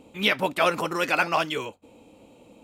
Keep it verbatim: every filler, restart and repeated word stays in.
เงียบพวกโจรคนรวยกำลังนอนอยู่